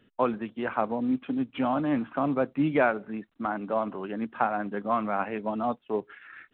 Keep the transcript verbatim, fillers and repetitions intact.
آلودگی هوا میتونه جان انسان و دیگر زیستمندان رو، یعنی پرندگان و حیوانات رو